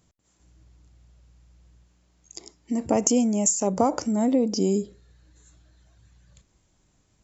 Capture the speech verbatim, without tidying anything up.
нападение собак на людей